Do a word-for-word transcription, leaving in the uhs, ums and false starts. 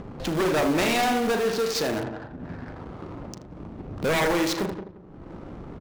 with a man that is a sinner. They're always